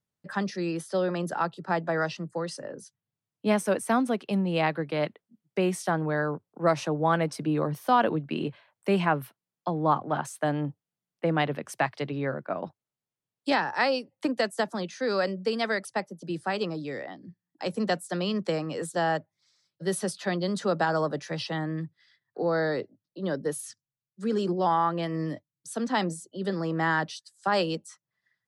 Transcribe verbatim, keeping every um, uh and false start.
the country still remains occupied by Russian forces. Yeah, so it sounds like in the aggregate, based on where Russia wanted to be or thought it would be, they have a lot less than they might have expected a year ago. Yeah, I think that's definitely true. And they never expected to be fighting a year in. I think that's the main thing, is that this has turned into a battle of attrition, or, you know, this really long and sometimes evenly matched fight